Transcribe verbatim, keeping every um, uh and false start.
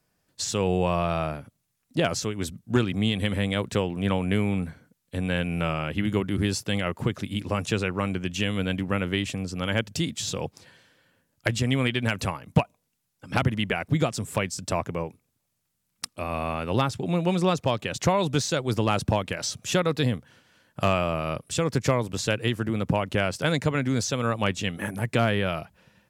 So, uh, yeah, so it was really me and him hang out till, you know, noon. And then uh, he would go do his thing. I would quickly eat lunch as I run to the gym and then do renovations. And then I had to teach. So I genuinely didn't have time. But I'm happy to be back. We got some fights to talk about. Uh, the last when, when was the last podcast? Charles Bissett was the last podcast. Shout out to him. Uh, shout out to Charles Bissett, A, for doing the podcast. And then coming and doing the seminar at my gym. Man, that guy, uh,